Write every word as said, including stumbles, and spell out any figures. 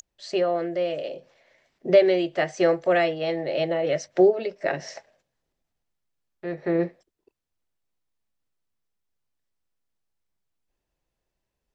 opción de, de meditación por ahí en, en áreas públicas. Ujú.